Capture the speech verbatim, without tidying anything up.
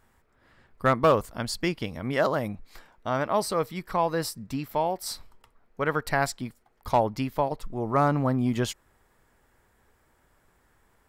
Grunt both. I'm speaking. I'm yelling. Um, and also, if you call this defaults, whatever task you call default will run when you just